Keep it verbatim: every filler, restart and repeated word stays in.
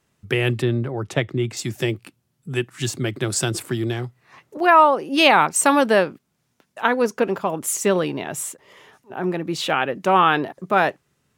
abandoned or techniques you think that just make no sense for you now? Well, yeah, some of the, I was going to call it silliness. I'm going to be shot at dawn, but